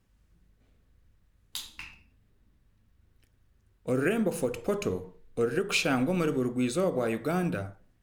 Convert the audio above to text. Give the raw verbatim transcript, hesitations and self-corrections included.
Orurembo Fort Portal orurikushangwa omuri burigwiza bwa Uganda